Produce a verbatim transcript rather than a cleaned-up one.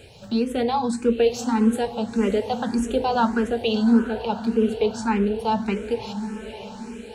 face है ना उसके ऊपर एक स्लाइमी सा इफेक्ट रह जाता है, पर इसके बाद आपको ऐसा फील नहीं होता कि आपके फेस पे एक स्लाइमी सा इफेक्ट